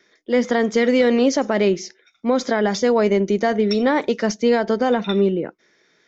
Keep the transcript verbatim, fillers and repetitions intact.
L'estranger Dionís apareix, mostra la seva identitat divina i castiga a tota la família.